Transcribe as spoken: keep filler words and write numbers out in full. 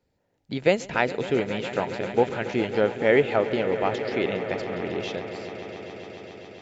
Defence ties also remain strong, and both countries enjoy very healthy and robust trade and investment relations.